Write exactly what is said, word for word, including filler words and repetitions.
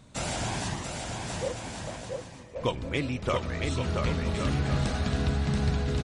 Con Meli Torres.